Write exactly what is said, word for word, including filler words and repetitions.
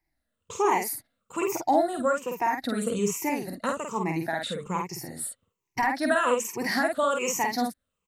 Plus, Quince only works with factories that use safe and ethical manufacturing practices. Pack your bags with high-quality essentials